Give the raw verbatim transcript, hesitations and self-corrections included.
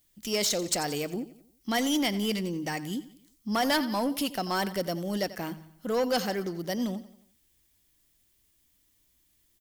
ತ್ಯ ಶೌಚಾಲಯವು ಮಲಿನ ನೀರಿನಿಂದಾಗಿ ಮಲ ಮೌಖಿಕ ಮಾರ್ಗದ ಮೂಲಕ ರೋಗ ಹರಡುವುದನ್ನು